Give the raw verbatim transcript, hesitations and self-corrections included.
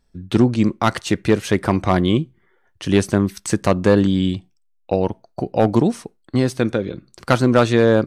drugim akcie pierwszej kampanii, czyli jestem w Cytadeli Orku, Ogrów, nie jestem pewien. W każdym razie